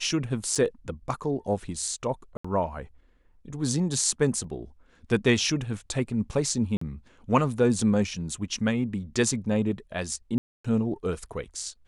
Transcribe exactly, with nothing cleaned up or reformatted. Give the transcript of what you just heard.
should have set the buckle of his stock awry. It was indispensable that there should have taken place in him one of those emotions which may be designated as internal earthquakes.